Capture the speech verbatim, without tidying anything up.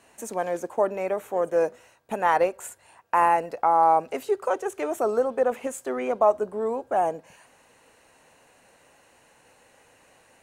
Wenner is the coordinator for the Panatics. And um, if you could just give us a little bit of history about the group and